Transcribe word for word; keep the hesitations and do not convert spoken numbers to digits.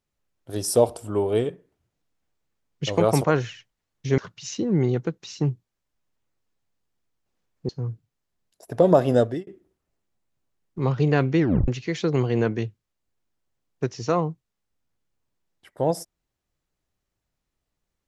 Resort, Vloré. Je On verra comprends ça. pas. Je, je vais mettre piscine, mais il n'y a pas de piscine. Putain. C'était pas Marina Bay? Marina Bay, on me dit quelque chose de Marina Bay. Peut-être c'est ça, hein. Tu penses?